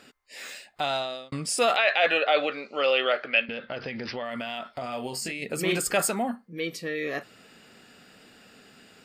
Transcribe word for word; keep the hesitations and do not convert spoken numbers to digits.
Um, so I, I, don't, I wouldn't really recommend it, I think is where I'm at. Uh, we'll see as me, we discuss it more. Me too.